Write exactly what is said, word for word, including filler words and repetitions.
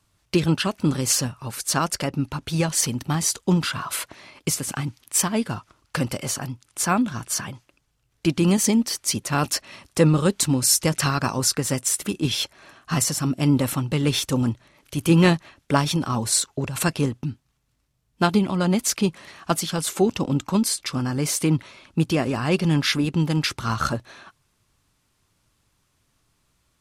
Deren Schattenrisse auf zartgelbem Papier sind meist unscharf. Ist es ein Zeiger, könnte es ein Zahnrad sein. Die Dinge sind, Zitat, dem Rhythmus der Tage ausgesetzt wie ich, heißt es am Ende von Belichtungen. Die Dinge bleichen aus oder vergilben. Nadine Olonecki hat sich als Foto- und Kunstjournalistin mit der ihr eigenen schwebenden Sprache